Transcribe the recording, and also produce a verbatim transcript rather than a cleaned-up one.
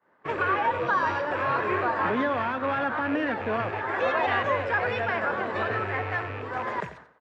भैया आग वाला पानी रखते हो आप?